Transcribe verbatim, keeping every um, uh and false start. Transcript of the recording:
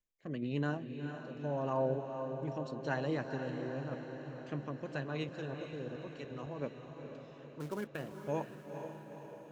ทำอย่างงี้นะ แต่พอเรามีความสนใจและอยากจะเรียนรู้แล้วแบบทำความเข้าใจมากยิ่งขึ้น แล้วก็ เออ เราก็เก็ตเนาะว่าแบบ มันก็ไม่แปลก เพราะ